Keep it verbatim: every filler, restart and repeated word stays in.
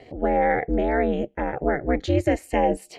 where Mary, uh, where, where Jesus says